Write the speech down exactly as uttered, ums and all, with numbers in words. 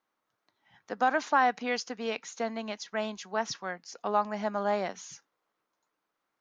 The butterfly appears to be extending its range westwards along the Himalayas.